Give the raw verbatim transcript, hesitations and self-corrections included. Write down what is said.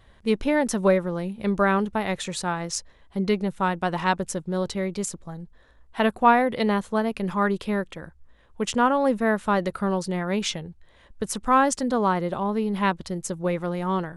The appearance of Waverley, embrowned by exercise and dignified by the habits of military discipline, had acquired an athletic and hardy character, which not only verified the Colonel's narration, but surprised and delighted all the inhabitants of Waverley Honour.